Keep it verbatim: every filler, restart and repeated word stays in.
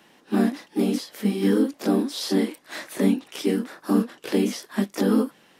my knees for you. Don't say thank you or please, I do.